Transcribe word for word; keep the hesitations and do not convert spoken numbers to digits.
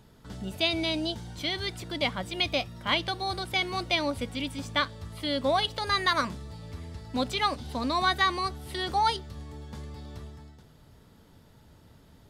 にせんねんに中部地区で初めてカイトボード専門店を設立したすごい人なんだもん。もちろんその技もすごい。